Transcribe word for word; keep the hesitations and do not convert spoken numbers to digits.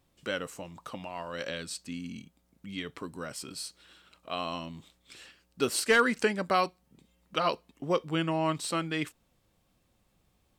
better from Kamara as the year progresses. Um, the scary thing about about what went on Sunday,